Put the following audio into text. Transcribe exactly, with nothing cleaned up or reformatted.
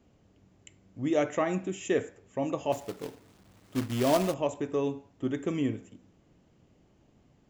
We are trying to shift from the hospital to beyond the hospital to the community.